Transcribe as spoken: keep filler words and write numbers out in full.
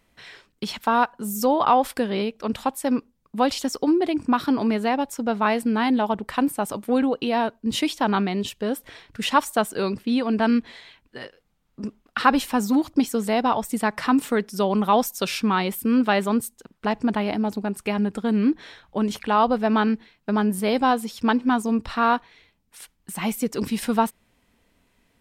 Ich war so aufgeregt und trotzdem wollte ich das unbedingt machen, um mir selber zu beweisen, nein, Laura, du kannst das, obwohl du eher ein schüchterner Mensch bist. Du schaffst das irgendwie. Und dann äh, habe ich versucht, mich so selber aus dieser Comfort Zone rauszuschmeißen, weil sonst bleibt man da ja immer so ganz gerne drin. Und ich glaube, wenn man, wenn man selber sich manchmal so ein paar, sei es jetzt irgendwie für was